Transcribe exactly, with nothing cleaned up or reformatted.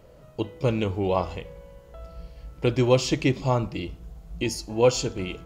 उत्पन्न हुआ है। प्रतिवर्ष की भांति इस वर्ष भी